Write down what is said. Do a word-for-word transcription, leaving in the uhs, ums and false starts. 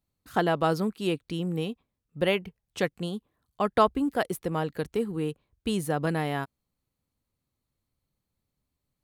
خلابازوں کی ایک ٹیم نے بریڈ، چٹنی اور ٹاپنگ کا استعمال کرتے ہوئے پیزا بنایا۔